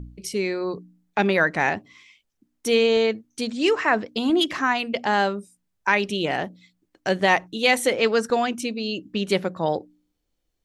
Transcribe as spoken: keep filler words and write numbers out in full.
to America, did did you have any kind of idea that, yes, it was going to be, be difficult,